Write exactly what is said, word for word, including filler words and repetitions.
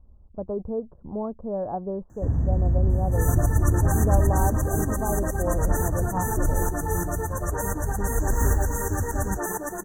but they take more care of their sick than of any others. These are lodged and provided for in public hospitals.